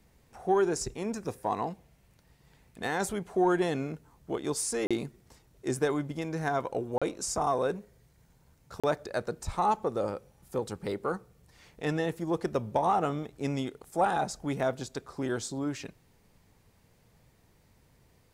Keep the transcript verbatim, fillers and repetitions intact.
pour this into the funnel, and as we pour it in, what you'll see is that we begin to have a white solid collect at the top of the filter paper, and then if you look at the bottom in the flask, we have just a clear solution.